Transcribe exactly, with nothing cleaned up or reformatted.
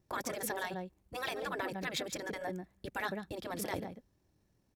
കുറച്ച് ദിവസങ്ങളായി നിങ്ങൾ എന്തുകൊണ്ടാണ് ഇത്ര വിഷമിച്ചിരുന്നതെന്ന് ഇപ്പോഴാണ് എനിക്ക് മനസ്സിലായത്.